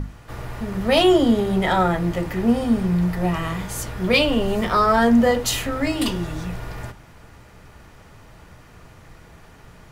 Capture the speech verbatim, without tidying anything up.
Rain on the green grass, rain on the tree.